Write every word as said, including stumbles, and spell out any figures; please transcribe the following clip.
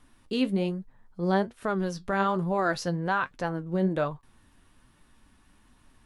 Evening leant from his brown horse and knocked on the window.